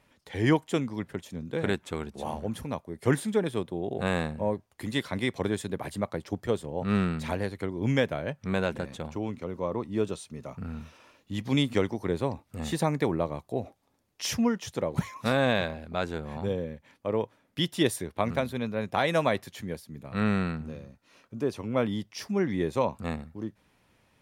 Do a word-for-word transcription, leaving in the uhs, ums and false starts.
대역전극을 펼치는데 그랬죠, 그랬죠. 와, 엄청났고요. 결승전에서도 네. 어, 굉장히 간격이 벌어졌었는데 마지막까지 좁혀서 음. 잘해서 결국 은메달, 은메달 땄죠. 네, 좋은 결과로 이어졌습니다. 음. 이분이 결국 그래서 네. 시상대 올라갔고 춤을 추더라고요. 네, 맞아요. 네, 바로 비티에스 방탄소년단의 음. 다이너마이트 춤이었습니다. 음. 네, 근데 정말 이 춤을 위해서 네. 우리